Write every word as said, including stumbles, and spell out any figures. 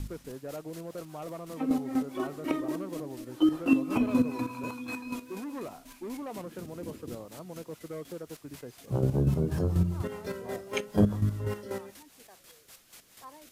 বলতেছে, যারা গনিমতের মাল বানানোর কথা বলতেছে, রাজনীতি বানানোর কথা বলতেছে, ওইগুলা ওইগুলা মানুষের মনে কষ্ট দেওয়া না, মনে কষ্ট দেওয়া হচ্ছে এটাকে ক্রিটিসাইজ করা।